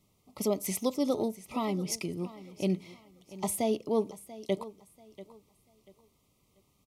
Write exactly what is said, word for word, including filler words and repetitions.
because I went to this lovely little primary school in, I say, well,